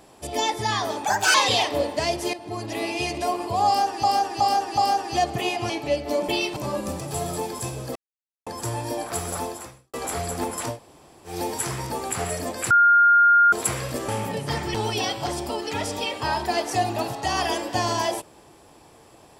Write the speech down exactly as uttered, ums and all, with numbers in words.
Сказала Кукареку, дайте пудры и духов для прямой беду. Запру я кошку в дрожке, а котенком в тарантас.